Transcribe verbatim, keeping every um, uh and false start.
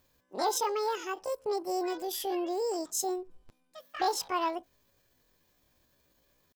yaşamayı hak etmediğini düşündüğü için beş paralık